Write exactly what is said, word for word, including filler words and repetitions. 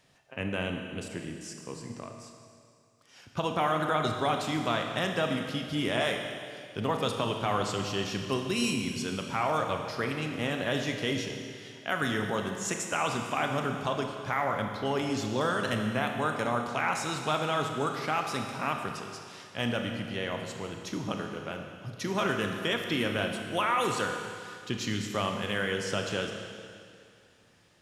And then Mister Deeds' closing thoughts. Public Power Underground is brought to you by N W P P A. The Northwest Public Power Association believes in the power of training and education. Every year, more than six thousand five hundred public power employees learn and network at our classes, webinars, workshops, and conferences. N W P P A offers more than two hundred event, two hundred fifty events, wowzer, to choose from in areas such as